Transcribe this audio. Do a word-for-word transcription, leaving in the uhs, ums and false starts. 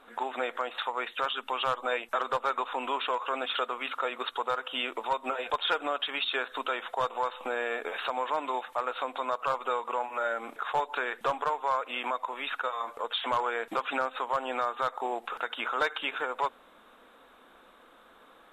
Głównej Państwowej Straży Pożarnej, Narodowego Funduszu Ochrony Środowiska i Gospodarki Wodnej. Potrzebny oczywiście jest tutaj wkład własny samorządów, ale są to naprawdę ogromne kwoty. Dąbrowa i Makowiska otrzymały dofinansowanie na zakup takich lekkich wod.